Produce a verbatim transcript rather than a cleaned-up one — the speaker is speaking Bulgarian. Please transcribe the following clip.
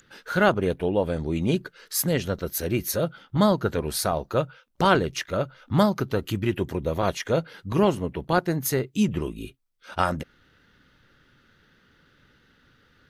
Храбрият оловен войник, снежната царица, малката русалка, палечка, малката кибритопродавачка, грозното патенце и други. А